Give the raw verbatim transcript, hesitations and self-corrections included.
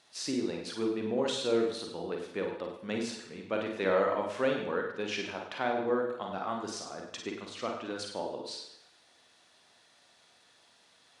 Ceilings will be more serviceable if built of masonry, but if they are of framework, they should have tile work on the underside to be constructed as follows.